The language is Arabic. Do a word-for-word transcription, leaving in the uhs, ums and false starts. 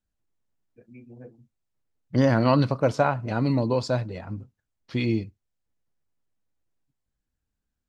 ايه هنقعد نفكر ساعة يا عم؟ الموضوع سهل يا عم. في ايه؟